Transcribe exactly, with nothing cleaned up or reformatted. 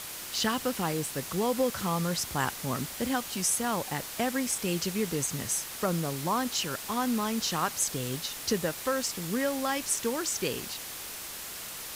Shopify is the global commerce platform that helps you sell at every stage of your business. From the launch your online shop stage to the first real-life store stage.